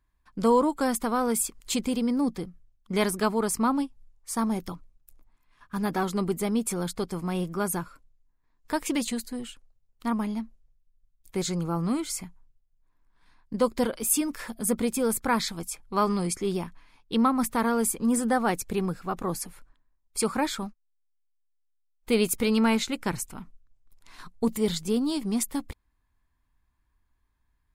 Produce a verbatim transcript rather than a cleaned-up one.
До урока оставалось четыре минуты. Для разговора с мамой самое то. Она, должно быть, заметила что-то в моих глазах. «Как себя чувствуешь?» «Нормально». «Ты же не волнуешься?» Доктор Сингх запретила спрашивать, волнуюсь ли я, и мама старалась не задавать прямых вопросов. «Всё хорошо». «Ты ведь принимаешь лекарства?» Утверждение вместо